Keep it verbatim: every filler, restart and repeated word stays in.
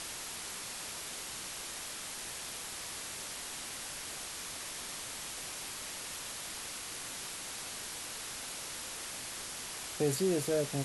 Pues sí, o sea, como